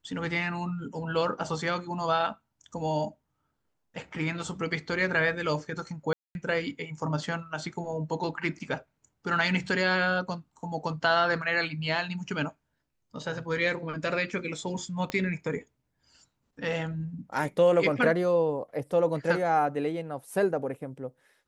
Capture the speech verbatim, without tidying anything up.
sino que tienen un, un lore asociado que uno va como escribiendo su propia historia a través de los objetos que encuentra y, e información así como un poco críptica. Pero no hay una historia con- como contada de manera lineal, ni mucho menos. O sea, se podría argumentar de hecho que los Souls no tienen historia. Eh, Ah, es todo lo es par- contrario, es todo lo contrario a The Legend of Zelda, por ejemplo,